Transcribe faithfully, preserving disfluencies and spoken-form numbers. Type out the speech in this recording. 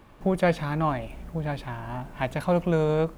พูดช้าๆหน่อยพูดช้าๆหายใจเข้าลึก